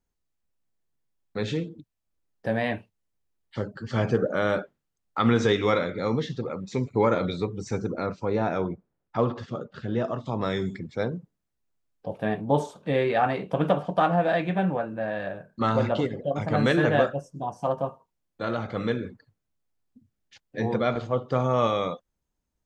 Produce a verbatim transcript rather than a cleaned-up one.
ماشي. تمام. ف- فهتبقى عامله زي الورقه كده، او مش هتبقى بسمك ورقه بالظبط، بس هتبقى رفيعه قوي. حاول تف... تخليها ارفع ما يمكن، فاهم؟ طب تمام، بص إيه يعني، طب انت بتحط عليها بقى جبن ولا ما ولا هحكي بتحطها مثلا هكمل لك ساده بقى. بس مع السلطه؟ لا لا، هكمل لك. انت قول. بقى بتحطها